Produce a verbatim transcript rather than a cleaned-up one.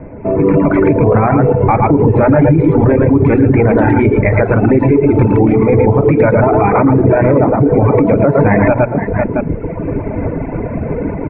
के दौरान आपको रोजाना ही सूर्य को जल देना चाहिए। ऐसा करने से पितृदोष में बहुत ही ज्यादा आराम मिलता है और आपको बहुत ही ज्यादा सहायता करता है।